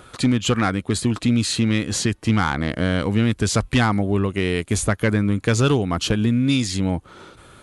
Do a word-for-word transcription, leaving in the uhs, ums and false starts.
ultime giornate, in queste ultimissime settimane. Eh, ovviamente sappiamo quello che, che sta accadendo in casa Roma, c'è l'ennesimo